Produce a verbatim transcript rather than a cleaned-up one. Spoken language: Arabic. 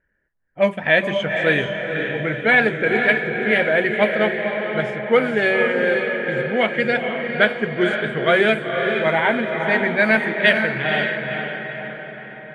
أو في حياتي الشخصية، وبالفعل ابتديت أكتب فيها بقى لي فترة، بس كل أسبوع كده باكتب جزء صغير، وأنا عامل حسابي إن أنا في الآخر ه